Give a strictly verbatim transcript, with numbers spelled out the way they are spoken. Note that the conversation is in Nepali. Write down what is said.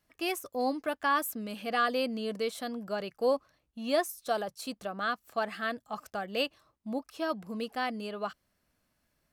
राकेश ओमप्रकाश मेहराले निर्देशन गरेको यस चलचित्रमा फरहान अख्तरले मुख्य भूमिका निर्वाह